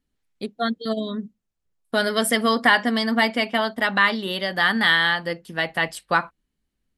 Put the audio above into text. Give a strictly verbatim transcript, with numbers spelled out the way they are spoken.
E quando, quando você voltar também não vai ter aquela trabalheira danada que vai estar tipo a